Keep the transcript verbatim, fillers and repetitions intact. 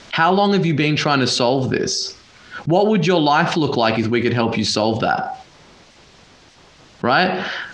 How long have you been trying to solve this? What would your life look like if we could help you solve that? Right?